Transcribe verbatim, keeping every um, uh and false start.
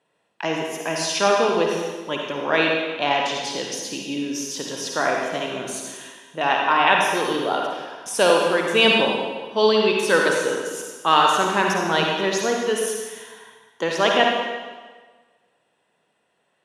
I, I struggle with like the right adjectives to use to describe things that I absolutely love. So, for example, Holy Week services. Uh, sometimes I'm like, there's like this, there's like a